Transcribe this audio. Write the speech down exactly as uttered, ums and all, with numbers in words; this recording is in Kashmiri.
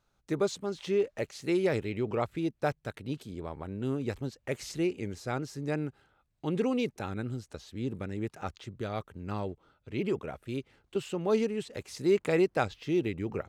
طِبس منٛز چھِ ایٚکس رے یا ریڈیوگرافی تَتھ تکنیٖک یِوان وننہٕ یَتھ منٛز ایٚکس رے اِنسان سٕنٛدیٚن أنٛدروٗنی تانن ہِنٛز تصویٖر بنٲوِتھ اَتھ چھِ بیٛاکھ ناو ریڈیوگرافی تہٕ سُہ مٲہِر یُس ایٚکس رے کَرِ تس چھِ ریڈیوگرافر